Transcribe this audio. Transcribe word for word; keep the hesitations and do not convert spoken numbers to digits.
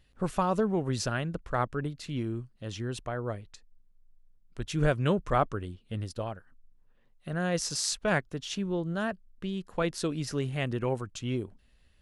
Her father will resign the property to you as yours by right, but you have no property in his daughter, and I suspect that she will not be quite so easily handed over to you.